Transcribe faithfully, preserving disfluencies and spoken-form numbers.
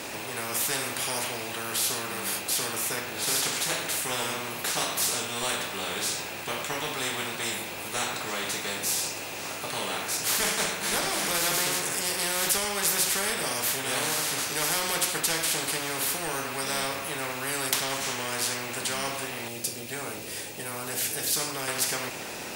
you know, a thin pot holder sort of sort of thickness. So to protect from cuts and light blows, but probably wouldn't be that great against a poleaxe. No, but I mean, you know, it's always this trade-off, you know. Yeah. You know, how much protection can you afford without, you know, really compromising the job that you need to be doing? You know, and if, if some night is coming